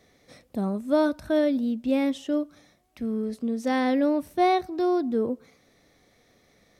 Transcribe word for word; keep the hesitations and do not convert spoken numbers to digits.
Dans votre lit bien chaud, tous nous allons faire dodo.